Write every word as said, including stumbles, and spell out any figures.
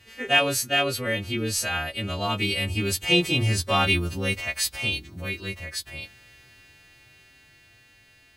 That was that was where he was uh, in the lobby, and he was painting his body with latex paint, white latex paint.